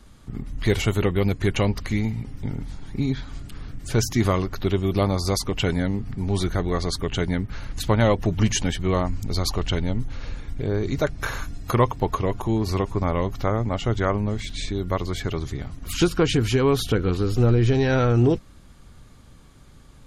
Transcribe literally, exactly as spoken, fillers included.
pierwsze wyrobione pieczątki i festiwal, który był dla nas zaskoczeniem. Muzyka była zaskoczeniem. Wspaniała publiczność była zaskoczeniem. I tak krok po kroku, z roku na rok ta nasza działalność bardzo się rozwija. Wszystko się wzięło z czego? Ze znalezienia nut?